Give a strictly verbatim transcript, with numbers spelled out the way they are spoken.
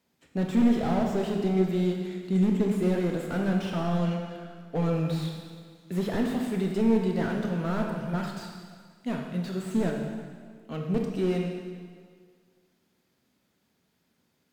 Natürlich auch solche Dinge wie die Lieblingsserie des anderen schauen und sich einfach für die Dinge, die der andere mag und macht, ja, interessieren und mitgehen.